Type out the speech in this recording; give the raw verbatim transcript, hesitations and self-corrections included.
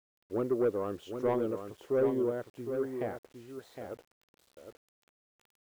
Wonder whether I'm strong enough to throw you after your hat.